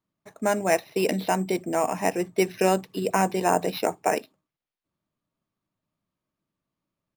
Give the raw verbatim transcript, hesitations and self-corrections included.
ac manwerthu yn Llandudno oherwydd difrod i adeiladau siopau.